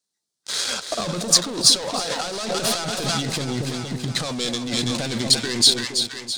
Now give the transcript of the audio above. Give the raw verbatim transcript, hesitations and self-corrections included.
Oh, but that's cool. So I, I like the fact that you can you can you can come in and you can kind of experience